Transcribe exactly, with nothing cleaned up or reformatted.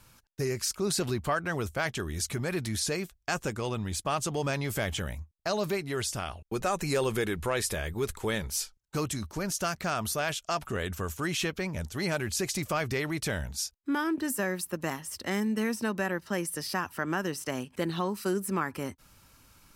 They exclusively partner with factories committed to safe, ethical, and responsible manufacturing. Elevate your style without the elevated price tag with Quince. Go to quince.com slash upgrade for free shipping and three sixty-five day returns. Mom deserves the best, and there's no better place to shop for Mother's Day than Whole Foods Market.